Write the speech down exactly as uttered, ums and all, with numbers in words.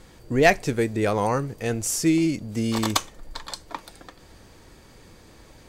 reactivate the alarm and see the